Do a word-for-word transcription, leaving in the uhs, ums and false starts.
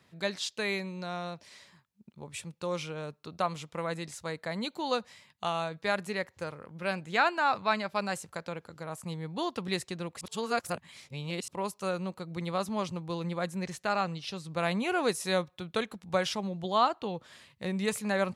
Гольдштейн, в общем, тоже там же проводили свои каникулы. Пиар-директор бренда Яна, Ваня Афанасьев, который как раз с ними был, это близкий друг Шелзакса. И просто, ну, как бы невозможно было ни в один ресторан ничего забронировать, только по большому блату. Если, наверное,